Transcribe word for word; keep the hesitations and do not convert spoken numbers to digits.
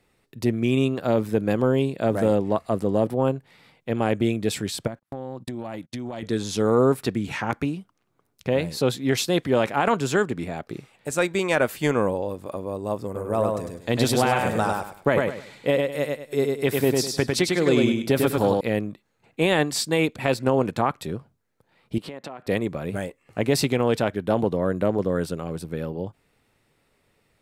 demeaning of the memory of right. the of the loved one? Am I being disrespectful? Do I do I deserve to be happy? Okay, right. So you're Snape. You're like, I don't deserve to be happy. It's like being at a funeral of, of a loved one or a relative, and, and just, just laugh and laugh. Right. right. If, if it's particularly difficult, and and Snape has no one to talk to, he can't talk to anybody. Right. I guess he can only talk to Dumbledore, and Dumbledore isn't always available.